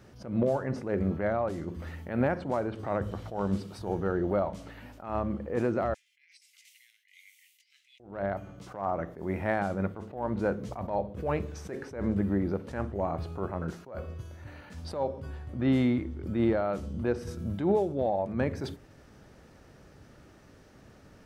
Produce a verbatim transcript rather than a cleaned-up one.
some more insulating value, and that's why this product performs so very well. Um, it is our wrap product that we have, and it performs at about zero point six seven degrees of temp loss per one hundred foot. So the, the, uh, this dual wall makes this